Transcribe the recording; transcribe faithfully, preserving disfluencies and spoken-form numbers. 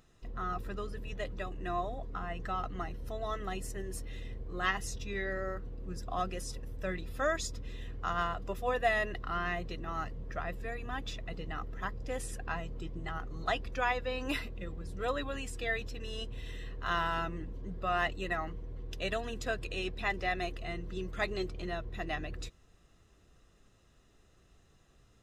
Uh, for those of you that don't know, I got my full-on license last year. It was August thirty-first. Uh, before then, I did not drive very much. I did not practice. I did not like driving. It was really, really scary to me. Um, but, you know, it only took a pandemic and being pregnant in a pandemic to